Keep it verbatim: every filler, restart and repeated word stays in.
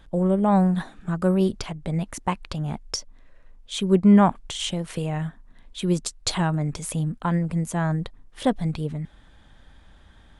All along, Marguerite had been expecting it. She would not show fear. She was determined to seem unconcerned, flippant even.